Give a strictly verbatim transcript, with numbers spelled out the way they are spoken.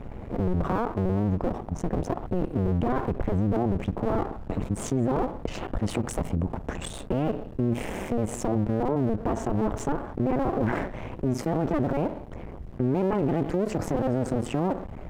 les bras au long du corps, c'est comme ça. Et le gars est président depuis quoi? Depuis six ans. J'ai l'impression que ça fait beaucoup plus. Et il fait semblant de ne pas savoir ça. Mais alors, il se fait recadrer, mais malgré tout, sur ses réseaux sociaux,